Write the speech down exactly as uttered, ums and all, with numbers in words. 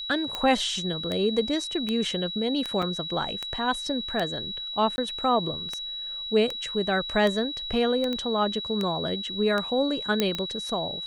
Unquestionably, the distribution of many forms of life, past and present, offers problems, which, with our present paleontological knowledge, we are wholly unable to solve.